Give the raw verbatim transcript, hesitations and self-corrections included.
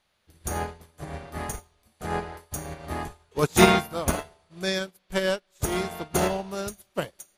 Well, she's the men's pet, she's the woman's friend.